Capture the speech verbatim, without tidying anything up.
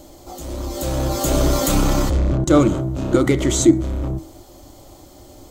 Tony, go get your suit.